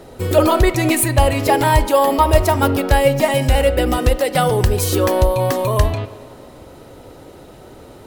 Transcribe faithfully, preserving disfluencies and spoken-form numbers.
Tono meeting isi dari chanajo mame chama kita eja inerebe mame teja omisho.